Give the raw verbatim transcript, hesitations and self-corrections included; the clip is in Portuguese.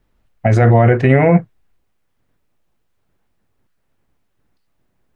Mas agora eu tenho.